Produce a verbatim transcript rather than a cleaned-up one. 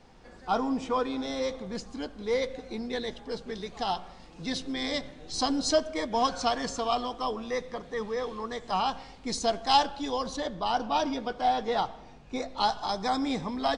अरुण शौरी ने एक विस्तृत लेख इंडियन एक्सप्रेस में लिखा, जिसमें संसद के बहुत सारे सवालों का उल्लेख करते हुए उन्होंने कहा कि सरकार की ओर से बार बार ये बताया गया कि आगामी हमला